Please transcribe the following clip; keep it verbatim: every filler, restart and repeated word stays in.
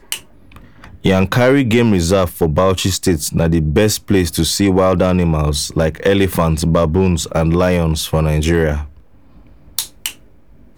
Yankari Game Reserve for Bauchi State na the best place to see wild animals like elephants, baboons and lions for Nigeria.